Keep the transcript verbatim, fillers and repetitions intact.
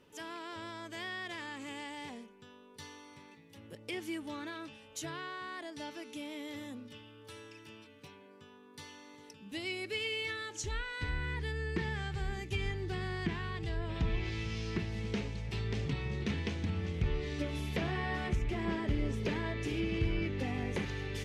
It's all that I had. But if you wanna try to love again, baby, I'll try.